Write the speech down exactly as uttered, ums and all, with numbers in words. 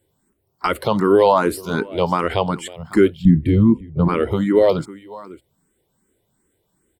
I've come to realize that no matter how much good you do, no matter who you are, there's